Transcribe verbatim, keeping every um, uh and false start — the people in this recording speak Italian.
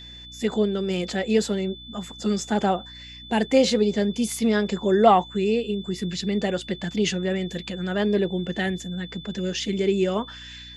secondo me, cioè io sono, in, sono stata partecipe di tantissimi anche colloqui in cui semplicemente ero spettatrice, ovviamente, perché non avendo le competenze non è che potevo scegliere io,